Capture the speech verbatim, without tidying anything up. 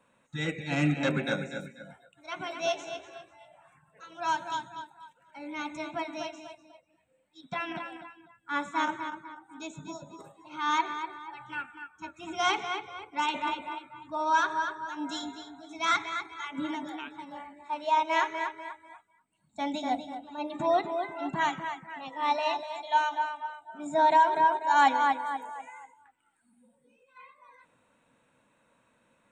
State and capital. Andhra Pradesh, Amravati. Arunachal Pradesh, Itamarhi. Assam, Dispur. Bihar, Patna. Chhattisgarh, Raipur. Goa, Panji. Gujarat, Gandhinagar. Haryana, Chandigarh. Manipur, Imphal. Meghalaya, Shillong. Mizoram, Galle.